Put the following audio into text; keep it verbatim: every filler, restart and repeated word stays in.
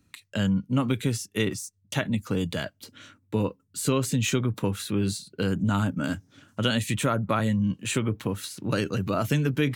and not because it's technically adept, but sourcing Sugar Puffs was a nightmare. I don't know if you tried buying Sugar Puffs lately, but I think the big